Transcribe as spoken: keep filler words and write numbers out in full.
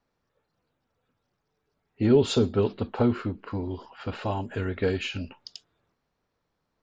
He also built the Pofu Pool for farm irrigation.